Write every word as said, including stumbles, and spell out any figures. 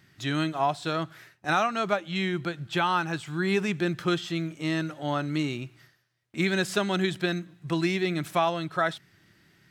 doing also. And I don't know about you, but John has really been pushing in on me, even as someone who's been believing and following Christ